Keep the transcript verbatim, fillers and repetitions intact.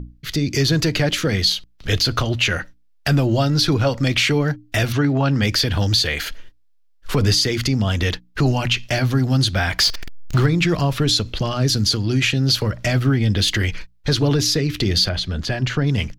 Safety isn't a catchphrase, it's a culture. And the ones who help make sure everyone makes it home safe. For the safety-minded who watch everyone's backs, Grainger offers supplies and solutions for every industry, as well as safety assessments and training.